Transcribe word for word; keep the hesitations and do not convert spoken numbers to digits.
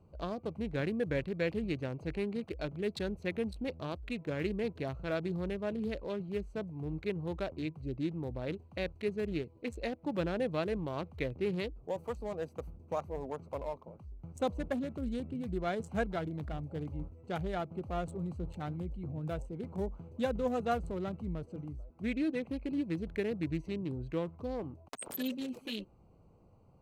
आप अपनी गाड़ी में बैठे-बैठे ये जान सकेंगे कि अगले चंद सेकंड्स में आपकी गाड़ी में क्या खराबी होने वाली है, और ये सब मुमकिन होगा एक जदीद मोबाइल ऐप के जरिए। इस ऐप को बनाने वाले मार्क कहते हैं, well, first one is the platform that works on all cars. सबसे पहले तो ये कि ये डिवाइस हर गाड़ी में काम करेगी, चाहे आपके पास उन्नीस सौ छियानवे की होंडा सिविक हो या दो हज़ार सोलह की मर्सिडीज। वीडियो देखने के लिए विजिट करें B B C news dot com. B B C